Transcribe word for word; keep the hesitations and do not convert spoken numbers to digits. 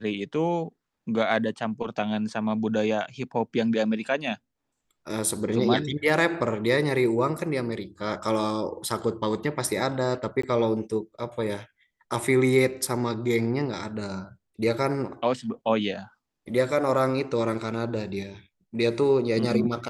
itu nggak ada campur tangan sama budaya hip hop yang di Amerikanya. Uh, sebenarnya Cuman ya, dia rapper, dia nyari uang kan di Amerika. Kalau sakut pautnya pasti ada, tapi kalau untuk apa ya, affiliate sama gengnya nggak ada. Dia kan oh sebe- oh ya. Dia kan orang itu orang Kanada dia. Dia tuh ya nyari hmm. makan